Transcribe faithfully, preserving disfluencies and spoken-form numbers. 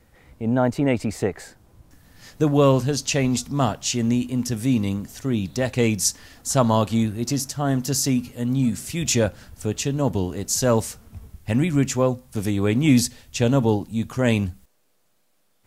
in nineteen eighty-six. The world has changed much in the intervening three decades. Some argue it is time to seek a new future for Chernobyl itself. Henry Ridgwell for V O A News, Chernobyl, Ukraine.